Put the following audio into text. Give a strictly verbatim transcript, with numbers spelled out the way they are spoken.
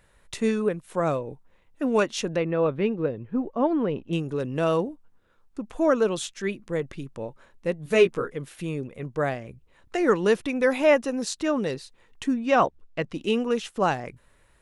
to and fro. And what should they know of England, who only England know? The poor little street-bred people that vapor and fume and brag, they are lifting their heads in the stillness to yelp at the English flag.